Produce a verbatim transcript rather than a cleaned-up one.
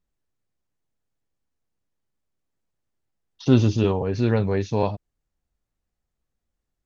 是是是，我也是认为说